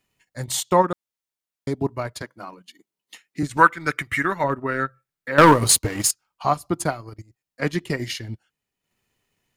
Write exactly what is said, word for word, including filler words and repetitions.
and startups enabled by technology. He's worked in the computer hardware, aerospace, hospitality, education,